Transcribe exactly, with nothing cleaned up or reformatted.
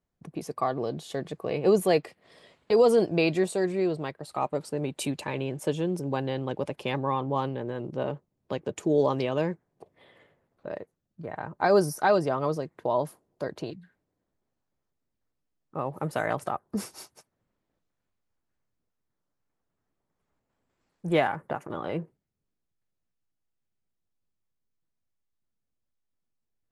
the piece of cartilage surgically. It was like it wasn't major surgery, it was microscopic, so they made two tiny incisions and went in like with a camera on one and then the like the tool on the other. But yeah, I was I was young. I was like twelve, thirteen. Oh, I'm sorry, I'll stop. Yeah, definitely.